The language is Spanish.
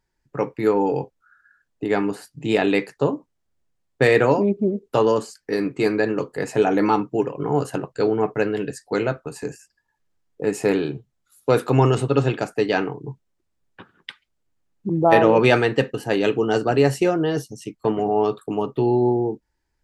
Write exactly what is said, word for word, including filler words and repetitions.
propio, digamos, dialecto, pero uh-huh. todos entienden lo que es el alemán puro, ¿no? O sea, lo que uno aprende en la escuela, pues es, es el, pues como nosotros el castellano, ¿no? Vale. Pero obviamente pues hay algunas variaciones, así como, como tú